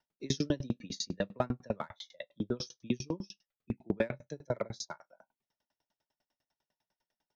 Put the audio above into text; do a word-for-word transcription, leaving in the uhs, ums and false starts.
És un edifici de planta baixa i dos pisos i coberta terrassada.